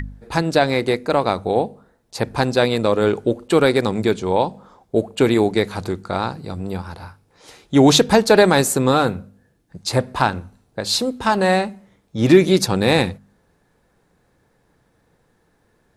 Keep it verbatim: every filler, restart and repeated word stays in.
판장에게 끌어가고 재판장이 너를 옥졸에게 넘겨주어 옥졸이 옥에 가둘까 염려하라. 이 오십팔 절의 말씀은 재판, 그러니까 심판에 이르기 전에